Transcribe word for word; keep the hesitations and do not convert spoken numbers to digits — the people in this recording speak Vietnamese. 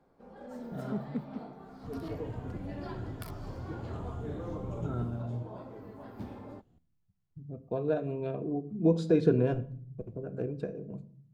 À, có dạng uh, workstation đấy à? Có dạng đấy chạy được không?